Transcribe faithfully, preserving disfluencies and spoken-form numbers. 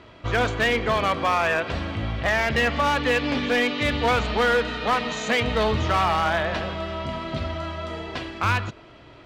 Just ain't gonna buy it. And if I didn't think it was worth one single try, I'd